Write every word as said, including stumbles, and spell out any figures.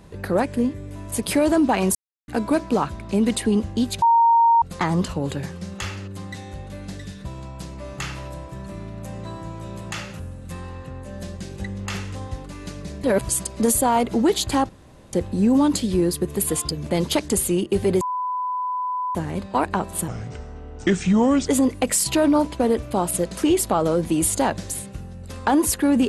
correctly, secure them by inserting a grip block in between each and holder. First, decide which tab that you want to use with the system. Then check to see if it is inside or outside. If yours is an external threaded faucet, please follow these steps. Unscrew the